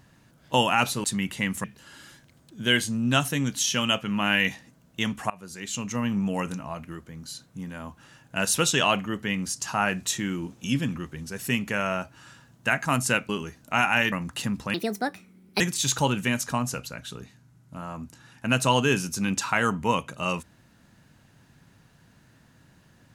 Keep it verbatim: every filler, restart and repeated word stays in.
Oh, absolutely. To me, came from. There's nothing that's shown up in my improvisational drumming more than odd groupings, you know, uh, especially odd groupings tied to even groupings. I think uh, that concept, absolutely. I, I from Kim Plainfield's book. I think it's just called Advanced Concepts, actually, um, and that's all it is. It's an entire book of